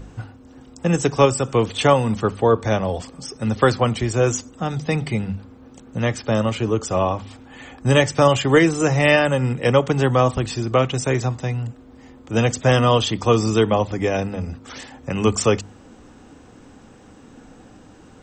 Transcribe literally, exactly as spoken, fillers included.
Then it's a close-up of Choan for four panels. In the first one she says, I'm thinking. The next panel she looks off. In the next panel she raises a hand and, and opens her mouth like she's about to say something. But the next panel she closes her mouth again and, and looks like